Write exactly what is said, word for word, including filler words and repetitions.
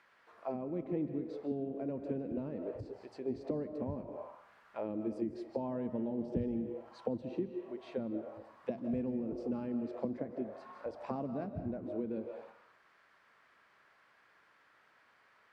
Uh, we're keen to explore an alternate name. It's, it's an historic time. Um, there's the expiry of a long-standing sponsorship, which um, that medal and its name was contracted as part of that, and that was where the